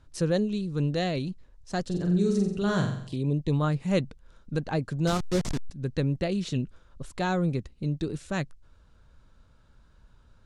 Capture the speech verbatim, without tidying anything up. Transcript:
Suddenly one day, such an amusing plan came into my head that I could not resist the temptation of carrying it into effect.